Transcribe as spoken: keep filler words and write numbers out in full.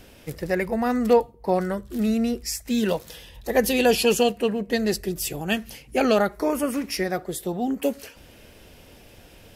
Questo telecomando con mini stilo. Ragazzi, vi lascio sotto tutto in descrizione. E allora cosa succede a questo punto?